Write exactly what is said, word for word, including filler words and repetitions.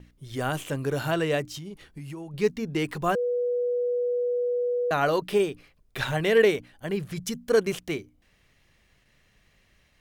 या संग्रहालयाची योग्य ती देखभाल काळोखे, घाणेरडे आणि विचित्र दिसते.